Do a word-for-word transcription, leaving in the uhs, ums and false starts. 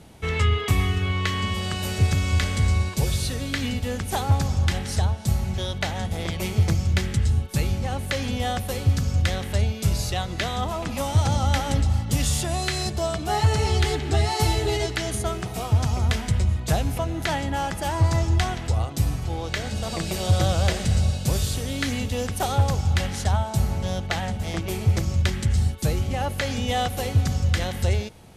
我是一只草原上的白鬣，飞呀飞呀飞呀飞向高原。你是一朵美丽美丽的格桑花，绽放在那在那广阔的草原。我是一只草原上的白鬣，飞呀飞呀飞呀飞。